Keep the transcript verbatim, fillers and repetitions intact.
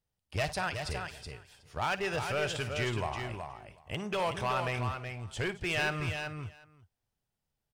Get active. Get active. Friday the first of July. July. Indoor, Indoor climbing, climbing, two p.m.